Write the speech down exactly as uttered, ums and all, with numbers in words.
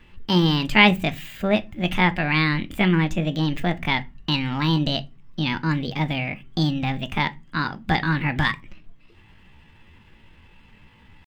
and tries to flip the cup around, similar to the game Flip Cup, and land it, you know, on the other end of the cup, uh, but on her butt.